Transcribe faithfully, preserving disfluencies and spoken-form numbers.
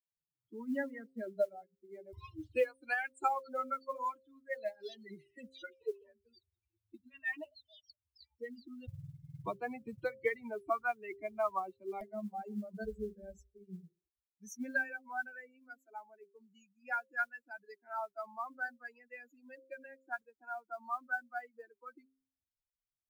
चूड़ियां भी इत्थे अंदर रखदियां ने ते असनैन साहब ने उन्हां कोल और चूजे लै लैने कितने लैने तीन चूजे पता नहीं तितर केड़ी नस्ल दा लेकिन ना माशाल्लाह का माई मदर से बेस्ट बिस्मिल्लाहिर्रहमानिर्रहीम अस्सलाम वालेकुम जी की हाल चाल है साडे देखण वाले तमाम बहन भाइयों दे असीं उम्मीद करने साडे देखण वाले तमाम बहन भाई बिल्कुल ठीक